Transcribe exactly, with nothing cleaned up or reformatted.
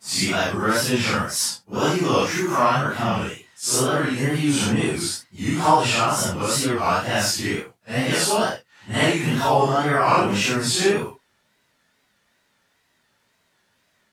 See by Progressive Insurance. Whether you love true crime or comedy, celebrity interviews or news, you call the shots on most of your podcasts too. And guess what? Now you can call them on your auto insurance too.